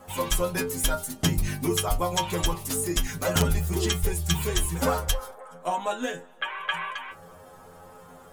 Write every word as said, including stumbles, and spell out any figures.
From Sunday to Saturday, no sabba won't care what to say. I'm only Fuji face to face. On my leg.